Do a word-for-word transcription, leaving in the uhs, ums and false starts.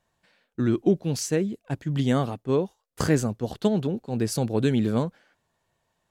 Le Haut Conseil a publié un rapport, très important donc, en décembre deux mille vingt,